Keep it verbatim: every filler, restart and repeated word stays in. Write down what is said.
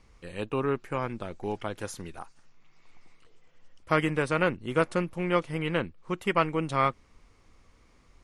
애도를 표한다고 밝혔습니다. 파긴 대사는 이 같은 폭력 행위는 후티 반군 장악